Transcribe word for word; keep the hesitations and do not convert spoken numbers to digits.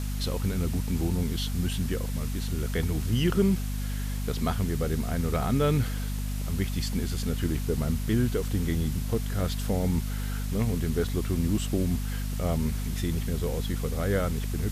es auch in einer guten Wohnung ist, müssen wir auch mal ein bisschen renovieren. Das machen wir bei dem einen oder anderen. Am wichtigsten ist es natürlich bei meinem Bild auf den gängigen Podcast-Formen, ne, und im West Lotto Newsroom. Ähm, ich sehe nicht mehr so aus wie vor drei Jahren. Ich bin